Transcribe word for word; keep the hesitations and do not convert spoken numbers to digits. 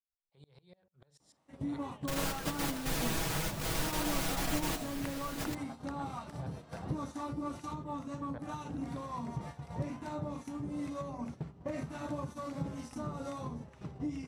هي هي بس nosotros somos democráticos, estamos unidos, estamos organizados y